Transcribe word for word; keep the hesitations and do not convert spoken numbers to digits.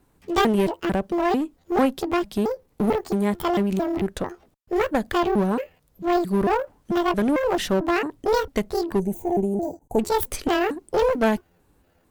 Daniel Arap Moi, Mwai Kibaki, Uhuru Kenyatta na William Ruto. Martha Karua, Waiguru na Gavana Gachagua nĩ ateti ngũthi bũrũri-inĩ. Conjestina nĩ mũthaki